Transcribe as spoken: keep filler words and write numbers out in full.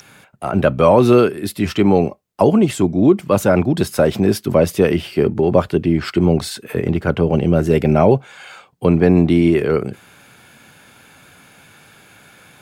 An der Börse ist die Stimmung auch nicht so gut, was ja ein gutes Zeichen ist. Du weißt ja, ich beobachte die Stimmungsindikatoren immer sehr genau. Und wenn die